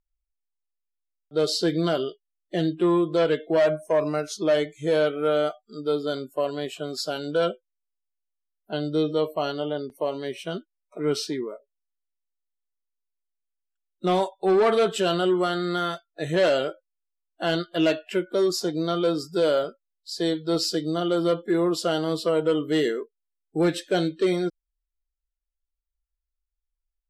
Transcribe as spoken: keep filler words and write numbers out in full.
the signal into the required formats. Like here uh, there's information sender and this is the final information receiver. Now over the channel, when uh, here an electrical signal is there, say if the signal is a pure sinusoidal wave which contains